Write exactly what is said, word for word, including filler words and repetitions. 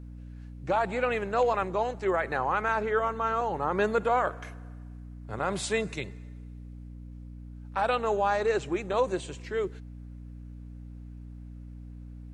God, you don't even know what I'm going through right now. I'm out here on my own. I'm in the dark, and I'm sinking. I don't know why it is. We know this is true.